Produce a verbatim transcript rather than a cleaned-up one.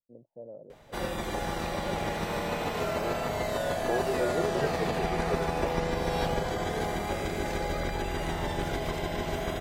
من سنة ولا حاجة.